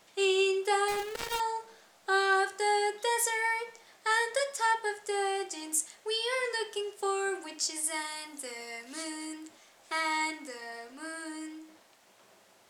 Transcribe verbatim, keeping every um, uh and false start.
In the middle of the desert, at the top of the dunes, we are looking for witches and the moon, and the moon.